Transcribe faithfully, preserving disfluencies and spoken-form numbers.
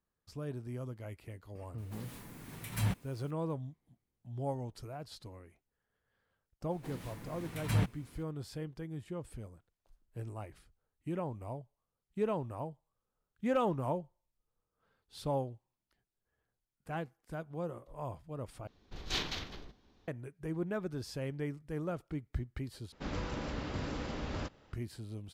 later, the other guy can't go on. Mm-hmm. There's another moral to that story. Don't give up. The other guy might be feeling the same thing as you're feeling in life. You don't know. You don't know. You don't know. So that that what a oh what a fight. And they were never the same. They they left big pieces pieces of